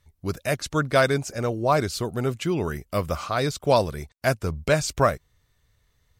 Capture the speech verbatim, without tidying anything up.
with expert guidance and a wide assortment of jewelry of the highest quality at the best price.